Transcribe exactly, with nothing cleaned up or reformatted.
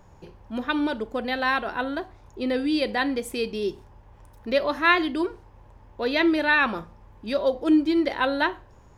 muhammadu ko nelaɗo allah ina wiye dande seedeji nde o haali ɗum o yammirama yo o undinde allah